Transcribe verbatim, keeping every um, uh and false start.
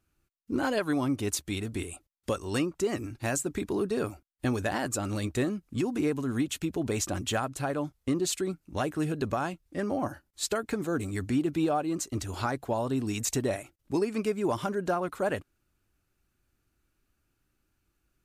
Not everyone gets B two B, but LinkedIn has the people who do. And with ads on LinkedIn, you'll be able to reach people based on job title, industry, likelihood to buy, and more. Start converting your B two B audience into high-quality leads today. We'll even give you a one hundred dollars credit.